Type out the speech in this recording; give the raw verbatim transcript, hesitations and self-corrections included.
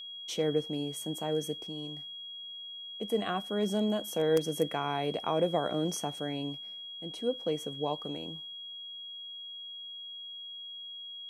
shared with me since I was a teen. It's an aphorism that serves as a guide out of our own suffering and to a place of welcoming.